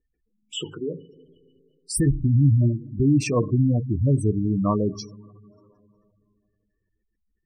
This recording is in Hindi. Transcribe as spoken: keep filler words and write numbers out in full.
शुक्रिया। सिर्फ यही है देश और दुनिया की हर जरूरी नॉलेज